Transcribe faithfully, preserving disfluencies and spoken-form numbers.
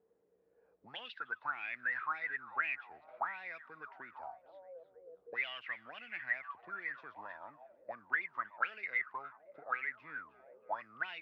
Most of the time, they hide in branches high up in the treetops. They are from one and a half to two inches long and breed from early April to early June, when night